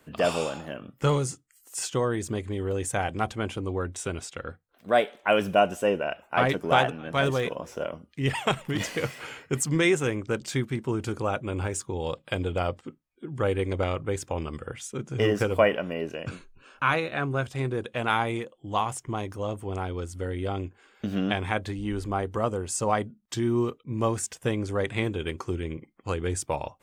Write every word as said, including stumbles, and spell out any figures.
the devil in him. Those stories make me really sad, not to mention the word sinister. Right. I was about to say that. I, I took Latin by, in by high the way, school, so. Yeah, me too. It's amazing that two people who took Latin in high school ended up writing about baseball numbers. It is quite amazing. I am left-handed, and I lost my glove when I was very young mm-hmm. and had to use my brother's. So I do most things right-handed, including play baseball.